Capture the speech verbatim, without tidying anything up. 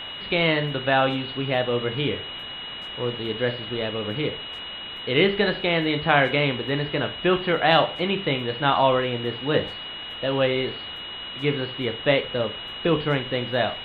scan the values we have over here, or the addresses we have over here. It is going to scan the entire game, but then it's going to filter out anything that's not already in this list. That way it gives us the effect of filtering things out.